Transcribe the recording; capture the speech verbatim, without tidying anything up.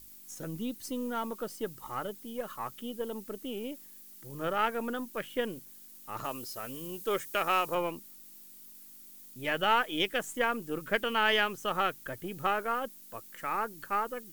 Sandeep sing नामकस्य भारतीयहाकीदलं प्रति पुनरागमनं पश्यन् अहं सन्तुष्टः अभवम्। यदा एकस्यां दुर्घटनायां सः कटिभागात् पक्षाघात